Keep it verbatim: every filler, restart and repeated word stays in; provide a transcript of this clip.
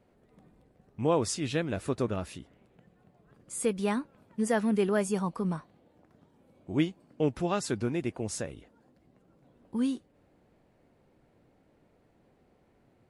Moi aussi j'aime la photographie. C'est bien, nous avons des loisirs en commun. Oui, on pourra se donner des conseils. Oui.